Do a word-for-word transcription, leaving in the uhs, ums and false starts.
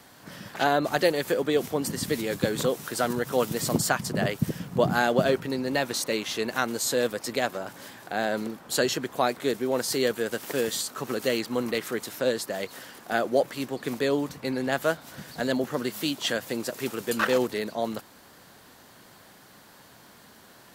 Um, I don't know if it'll be up once this video goes up, because I'm recording this on Saturday, but uh, we're opening the Nether station and the server together, um, so it should be quite good. We want to see over the first couple of days, Monday through to Thursday, uh, what people can build in the Nether, and then we'll probably feature things that people have been building on the